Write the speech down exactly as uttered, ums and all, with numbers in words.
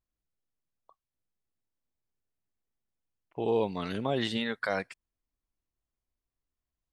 Pô, mano, eu imagino, cara. que-